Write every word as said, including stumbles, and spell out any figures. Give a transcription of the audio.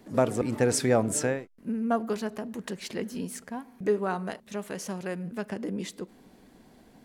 Bardzo interesujący. Małgorzata Buczek-Śledzińska. Byłam profesorem w Akademii Sztuk